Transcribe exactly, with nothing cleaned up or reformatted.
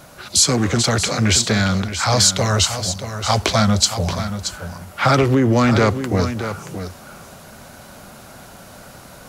so we can start to understand how stars form, how planets form. How did we wind up with